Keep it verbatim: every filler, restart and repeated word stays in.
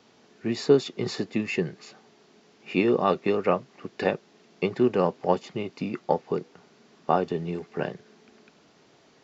research institutions here are geared up to tap into the opportunity offered by the new plan